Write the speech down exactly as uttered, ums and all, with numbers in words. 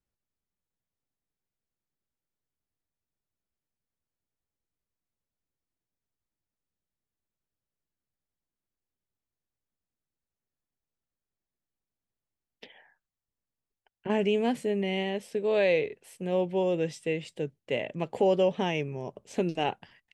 ありますね。すごい、スノーボードしてる人って、まあ行動範囲もそんな